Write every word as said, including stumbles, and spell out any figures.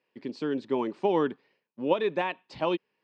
concerns going forward. What did that tell you?